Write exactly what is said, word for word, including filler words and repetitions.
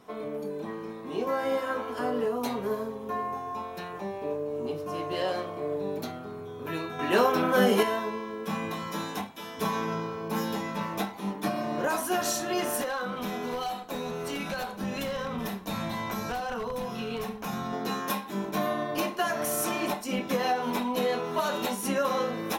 Милая Алена, не в тебя влюбленная. Разошлись два пути, как две дороги, и такси тебя не подвезет.